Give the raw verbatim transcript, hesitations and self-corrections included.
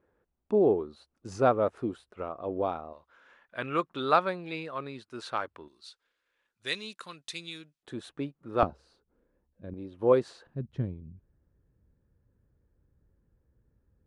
Paused Zarathustra a while, and looked lovingly on his disciples. Then he continued to speak thus, and his voice had changed.